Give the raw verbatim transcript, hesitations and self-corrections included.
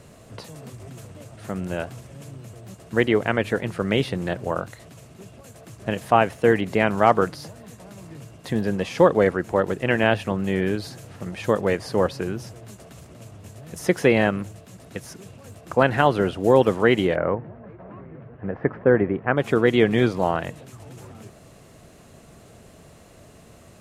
from the Radio Amateur Information Network. And at five thirty, Dan Roberts tunes in the Shortwave Report with international news from shortwave sources. At six a.m., it's Glenn Hauser's World of Radio. And at six thirty, the Amateur Radio Newsline.